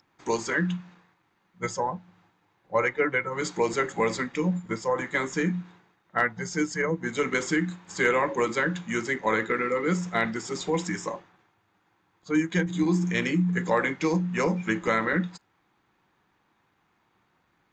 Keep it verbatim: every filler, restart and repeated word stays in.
project, this all, Oracle Database Project version two, this all you can see. And this is here Visual Basic Sierra project using Oracle Database, and this is for C sharp. So you can use any according to your requirement.